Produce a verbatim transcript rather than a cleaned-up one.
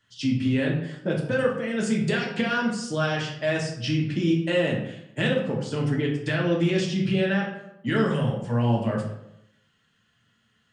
G P N. That's betterfantasy.com slash SGPN. And of course, don't forget to download the S G P N app, your home for all of our